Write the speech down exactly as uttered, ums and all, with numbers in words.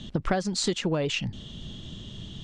the present situation.